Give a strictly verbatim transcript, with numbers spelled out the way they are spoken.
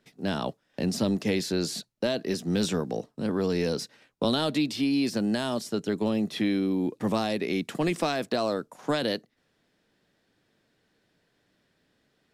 now. In some cases, that is miserable. That really is. Well, now D T E has announced that they're going to provide a twenty-five dollars credit